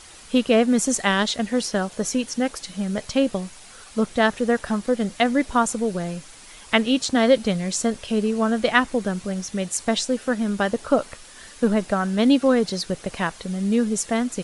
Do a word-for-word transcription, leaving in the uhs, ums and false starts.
He gave Missus Ashe and herself the seats next to him at table, looked after their comfort in every possible way, and each night at dinner sent Katy one of the apple dumplings made specially for him by the cook, who had gone many voyages with the captain and knew his fancy.